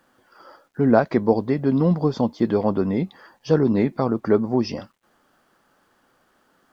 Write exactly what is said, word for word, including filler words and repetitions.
Le lac est bordé de nombreux sentiers de randonnée jalonnés par le club vosgien.